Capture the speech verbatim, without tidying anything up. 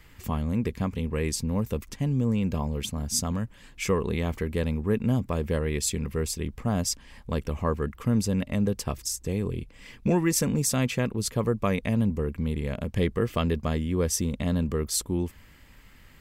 Filing, the company raised north of ten million dollars last summer, shortly after getting written up by various university press like the Harvard Crimson and the Tufts Daily. More recently, SciChat was covered by Annenberg Media, a paper funded by U S C Annenberg School